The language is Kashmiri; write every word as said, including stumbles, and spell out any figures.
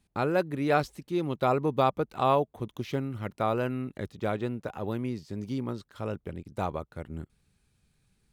الگ ریاستہٕ کہِ مُطالبہٕ باپتھ آو خۄدکشیَن، ہڑتالَن، احتجاجَن تہٕ عوٲمی زِنٛدگی منٛز خلل پینُک دعویٰ کرنہٕ۔